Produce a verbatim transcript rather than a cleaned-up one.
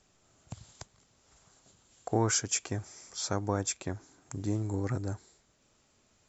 кошечки собачки день города